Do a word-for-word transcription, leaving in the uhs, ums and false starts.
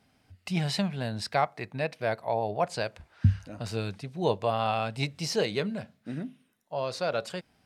De har simpelthen skabt et netværk over WhatsApp. Ja. Altså, de bruger bare, de, de sidder hjemme, mm-hmm. og så er der tre